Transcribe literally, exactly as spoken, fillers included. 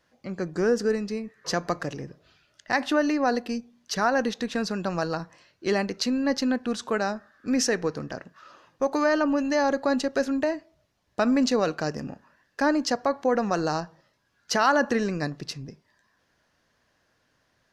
ఇంకా గర్ల్స్ గురించి చెప్పక్కర్లేదు. యాక్చువల్లీ వాళ్ళకి చాలా రిస్ట్రిక్షన్స్ ఉండటం వల్ల ఇలాంటి చిన్న చిన్న టూర్స్ కూడా మిస్ అయిపోతుంటారు. ఒకవేళ ముందే అరకు అని చెప్పేసి ఉంటే పంపించేవాళ్ళు కాదేమో, కానీ చెప్పకపోవడం వల్ల చాలా థ్రిల్లింగ్ అనిపించింది.